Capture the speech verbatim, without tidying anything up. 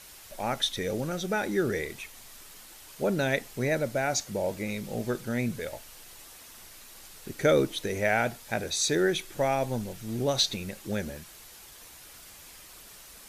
oxtail when I was about your age. One night, we had a basketball game over at Grainville. The coach they had had a serious problem of lusting at women.